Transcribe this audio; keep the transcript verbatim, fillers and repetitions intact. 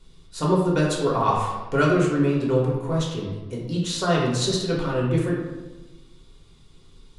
Some of the bets were off, but others remained an open question, and each side insisted upon a different